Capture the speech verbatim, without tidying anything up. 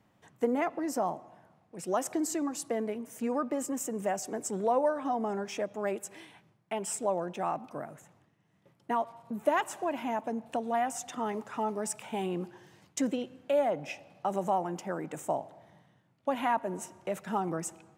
The net result was less consumer spending, fewer business investments, lower home ownership rates, and slower job growth. Now, that's what happened the last time Congress came to the edge of a voluntary default. What happens if Congress